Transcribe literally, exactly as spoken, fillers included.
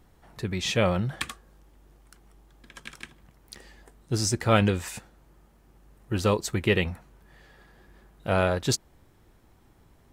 to be shown. This is the kind of results we're getting. Uh, just